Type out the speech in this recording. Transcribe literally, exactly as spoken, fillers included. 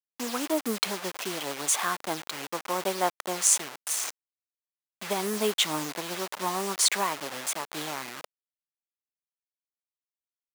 They waited until the theater was half empty before they left their seats. Then they joined the little throng of stragglers at the end.